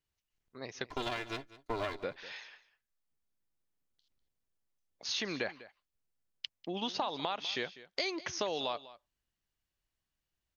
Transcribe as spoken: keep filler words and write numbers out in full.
Neyse kolaydı. Kolaydı. Şimdi Ulusal Marşı en kısa olan